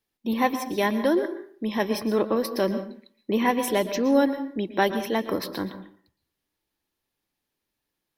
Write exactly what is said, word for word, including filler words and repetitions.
Li havis viandon, mi havis nur oston; li havis la ĝuon, mi pagis la koston.